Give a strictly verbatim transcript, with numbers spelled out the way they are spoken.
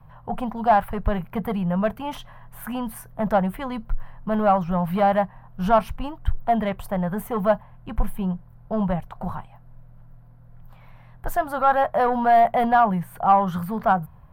O quinto lugar foi para Catarina Martins, seguindo-se António Filipe, Manuel João Vieira, Jorge Pinto, André Pestana da Silva e, por fim, Humberto Correia. Passamos agora a uma análise aos resultados.